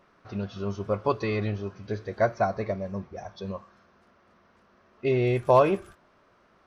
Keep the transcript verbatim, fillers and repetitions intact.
non ci sono superpoteri, non ci sono tutte queste cazzate che a me non piacciono. E poi